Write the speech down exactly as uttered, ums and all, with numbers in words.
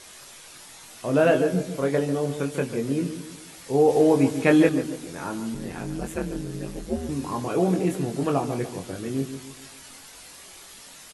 او لا لا لازم تتفرج عليه، ان هو مسلسل جميل. هو هو بيتكلم عن عن مثلا هجوم عم- هو من اسمه هجوم العمالقه، فاهماني؟